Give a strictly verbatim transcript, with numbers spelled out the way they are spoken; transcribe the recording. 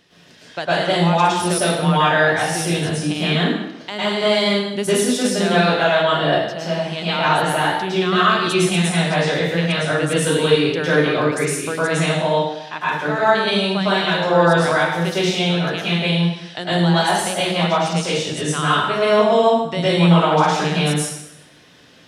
But, but then wash the soap and water as soon as you can. And then this, this is just a note that I wanted to, to hand out, is that do not use hand sanitizer if your hands are visibly dirty or greasy. For example, after gardening, playing outdoors, or after fishing or camping, unless a hand washing station is not available, then you want to wash your hands